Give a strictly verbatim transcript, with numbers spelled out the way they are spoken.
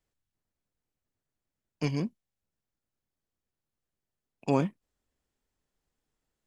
Mhm. Ouais.